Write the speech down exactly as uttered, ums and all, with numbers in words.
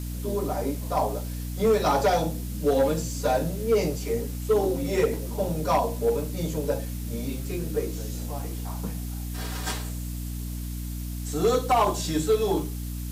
都来到了，因为哪在我们神面前昼夜控告我们弟兄的已经被摔下来了，直到启示录